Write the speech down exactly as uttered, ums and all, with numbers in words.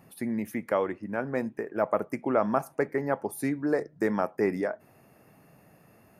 significa originalmente la partícula más pequeña posible de materia.